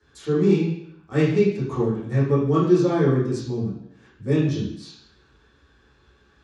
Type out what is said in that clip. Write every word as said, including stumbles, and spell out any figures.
For me, I hate the court and have but one desire at this moment: vengeance.